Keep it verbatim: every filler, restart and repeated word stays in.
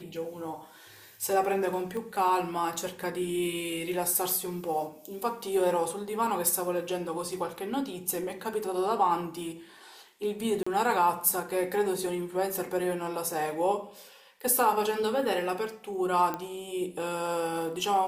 uno se la prende con più calma e cerca di rilassarsi un po'. Infatti io ero sul divano che stavo leggendo così qualche notizia e mi è capitato davanti il video di una ragazza che credo sia un influencer, però io non la seguo, che stava facendo vedere l'apertura di, eh, diciamo,